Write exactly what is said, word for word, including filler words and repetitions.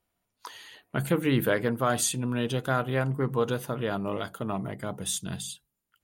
Mae cyfrifeg yn faes sy'n ymwneud ag arian, gwybodaeth ariannol, economeg a busnes.